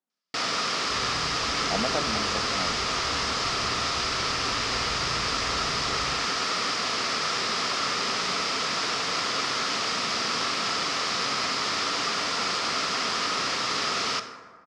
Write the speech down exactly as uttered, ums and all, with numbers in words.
عامة أنا متفق معاك.